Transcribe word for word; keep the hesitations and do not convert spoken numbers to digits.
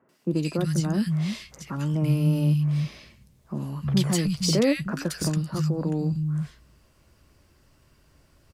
일이기도 하지만 막내 어, 김창익 씨를 갑작스러운 사고로